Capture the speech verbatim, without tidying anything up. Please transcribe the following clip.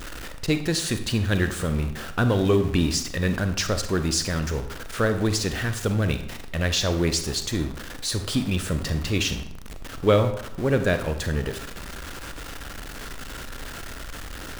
Take this fifteen hundred from me. I'm a low beast and an untrustworthy scoundrel, for I've wasted half the money, and I shall waste this too, so keep me from temptation. Well, what of that alternative?